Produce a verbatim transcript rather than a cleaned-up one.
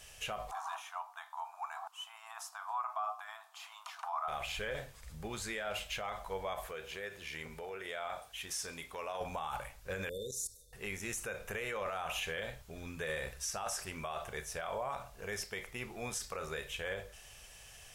șaptezeci și opt de comune și este vorba de cinci orașe: Buziaș, Ceacova, Făget, Jimbolia și Sân Nicolau Mare. În rest, există trei orașe unde s-a schimbat rețeaua, respectiv unsprezece